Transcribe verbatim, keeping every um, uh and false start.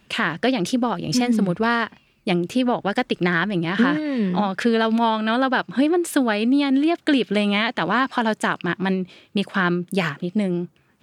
ค่ะก็อย่างที่บอกอย่างเช่นสมมติว่าอย่างที่บอกว่ากระติกน้ำอย่างเงี้ยค่ะอ๋อคือเรามองเนาะเราแบบเฮ้ยมันสวยเนียนเรียบกริบอะไรเงี้ยแต่ว่าพอเราจับอ่ะมันมีความหยาบนิดนึง